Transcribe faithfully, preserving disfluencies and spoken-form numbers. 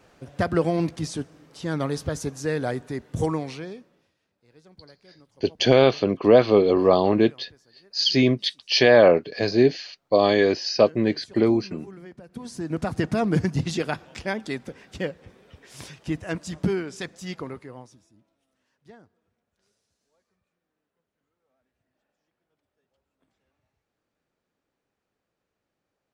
La table ronde qui se tient dans l'espace Hetzel a été prolongée. The turf and gravel around it seemed charred as if by a sudden explosion. Ne vous levez pas tous et ne partez pas, me dit Gérard Klein, qui est, qui est, qui est un petit peu sceptique en l'occurrence ici. Bien.